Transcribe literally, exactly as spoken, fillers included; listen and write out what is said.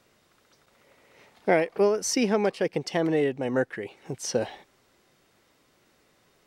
Alright, well let's see how much I contaminated my mercury. Let's uh,